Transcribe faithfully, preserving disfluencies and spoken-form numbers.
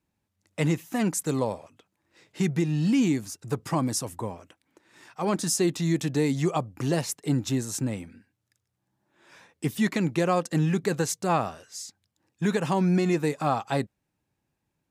and he thanks the Lord. He believes the promise of God. I want to say to you today, you are blessed in Jesus' name. If you can get out and look at the stars, look at how many they are. I